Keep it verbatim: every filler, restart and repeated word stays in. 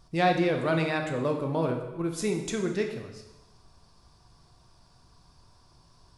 The idea of running after a locomotive would have seemed too ridiculous.